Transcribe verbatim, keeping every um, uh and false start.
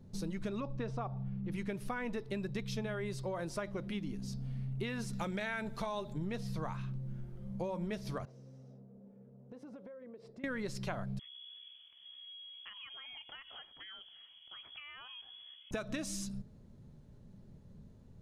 and you can look this up if you can find it in the dictionaries or encyclopedias, is a man called Mithra or Mithras. This is a very mysterious character. That this